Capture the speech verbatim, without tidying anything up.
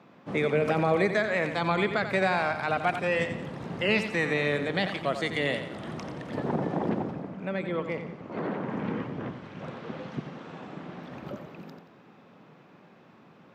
Digo, pero Tamaulipas, en Tamaulipas queda a la parte este de, de México, así que no me equivoqué.